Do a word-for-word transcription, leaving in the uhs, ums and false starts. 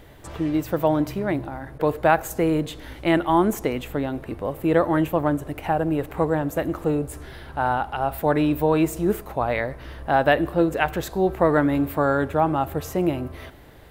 Opportunities for volunteering are both backstage and on stage for young people. Theatre Orangeville runs an academy of programs that includes uh, a forty voice youth choir, uh, that includes after school programming for drama, for singing.